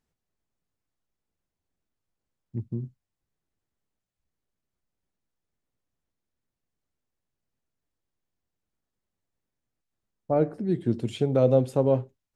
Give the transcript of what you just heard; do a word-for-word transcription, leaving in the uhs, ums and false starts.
Hı hı. Farklı bir kültür. Şimdi adam sabah